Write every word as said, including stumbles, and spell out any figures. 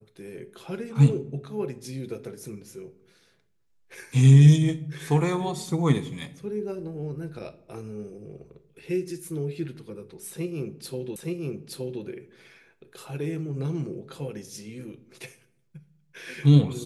くて、カレーはい。もおかわり自由だったりするんですよ。へえ、それはすごいですね。それがあの、なんか、あの、平日のお昼とかだとせんえんちょうど、せんえんちょうどで、カレーも何もおかわり自由みたいな。もう